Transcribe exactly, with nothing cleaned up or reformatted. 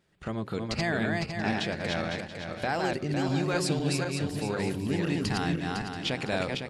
Promo code Terran at checkout. Valid in the U S only for a limited time. Check it out.